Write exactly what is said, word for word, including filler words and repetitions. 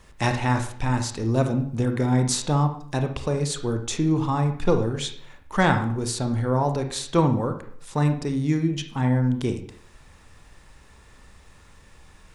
At half past eleven, their guide stopped at a place where two high pillars, crowned with some heraldic stonework, flanked a huge iron gate.